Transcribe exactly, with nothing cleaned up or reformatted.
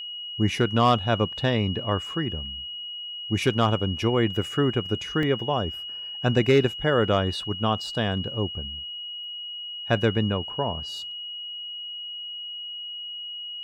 we should not have obtained our freedom. We should not have enjoyed the fruit of the tree of life, and the gate of paradise would not stand open, had there been no cross.